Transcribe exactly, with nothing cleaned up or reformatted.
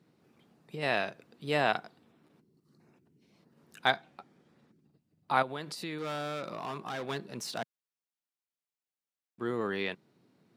Yeah, yeah. I I went to uh um, I went and st- brewery and